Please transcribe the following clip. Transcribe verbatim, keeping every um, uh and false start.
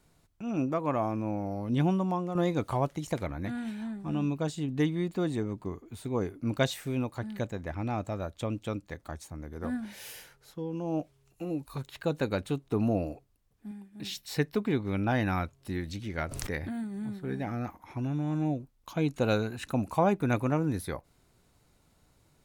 うん、だからあの日本の漫画の絵が変わってきたからね、うんうんうん、あの昔デビュー当時は僕すごい昔風の描き方で花はただちょんちょんって描いてたんだけど、うん、その描き方がちょっともう、うんうん、説得力がないなっていう時期があって、うんうんうん、それであの花の穴を描いたらしかも可愛くなくなるんですよ。